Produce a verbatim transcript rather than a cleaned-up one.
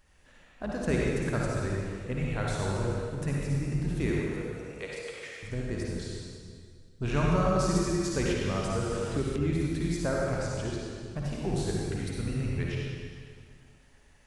undertake into custody any householder attempting to interfere with them in the execution of their business. The gendarme assisted the station master to abuse the two stout passengers, and he also abused them in English.